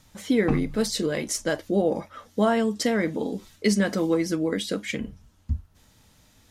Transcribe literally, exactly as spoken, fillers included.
A theory postulates that war, while terrible, is not always the worst option.